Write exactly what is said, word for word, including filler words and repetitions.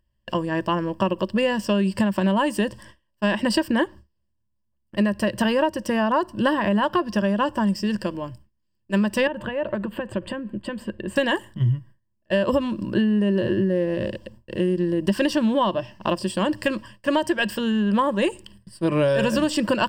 أو يعني طالع من القارة القطبية so you kind of analyze it. فإحنا شفنا أن تغيرات التيارات لها علاقة بتغيرات ثاني أكسيد الكربون. لما التيار يتغير عقب فترة بكم بكم سنة وهم الديفينيشن مو واضح، عرفت شلون؟ كل كل ما تبعد في الماضي الريزولوشن يكون